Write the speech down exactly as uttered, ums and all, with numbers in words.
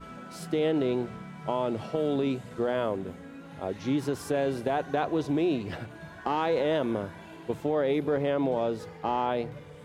standing on holy ground. Uh, Jesus says that that was me. I am. Before Abraham was, I